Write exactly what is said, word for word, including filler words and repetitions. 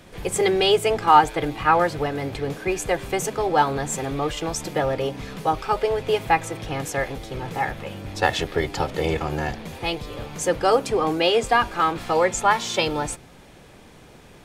It's an amazing cause that empowers women to increase their physical wellness and emotional stability while coping with the effects of cancer and chemotherapy. It's actually pretty tough to hate on that. Thank you. So go to omaze dot com forward slash shameless